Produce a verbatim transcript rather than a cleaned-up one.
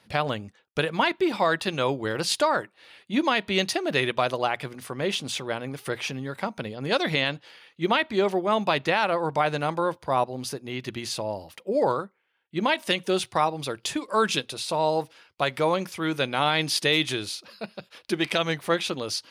compelling, but it might be hard to know where to start. You might be intimidated by the lack of information surrounding the friction in your company. On the other hand, you might be overwhelmed by data or by the number of problems that need to be solved. Or you might think those problems are too urgent to solve by going through the nine stages to becoming frictionless.